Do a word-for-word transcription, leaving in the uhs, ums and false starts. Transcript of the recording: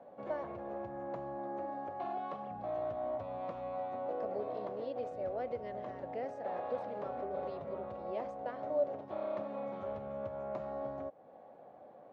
Pak, kebun ini disewa dengan harga seratus lima puluh ribu rupiah setahun.